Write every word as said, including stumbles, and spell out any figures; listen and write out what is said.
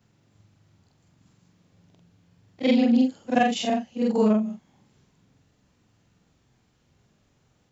дневник врача егорова